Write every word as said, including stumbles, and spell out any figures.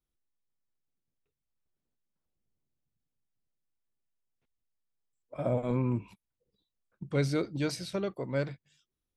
Am, pues yo, yo sí suelo comer.